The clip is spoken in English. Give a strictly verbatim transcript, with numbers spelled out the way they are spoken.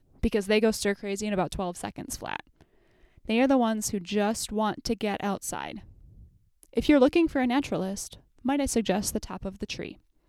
because they go stir crazy in about twelve seconds flat. They are the ones who just want to get outside. If you're looking for a naturalist, might I suggest the top of the tree?